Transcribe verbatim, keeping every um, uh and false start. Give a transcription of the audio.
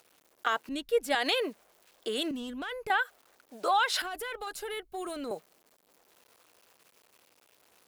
আপনি কি জানেন এই নির্মাণটা দশ হাজার বছরের পুরনো?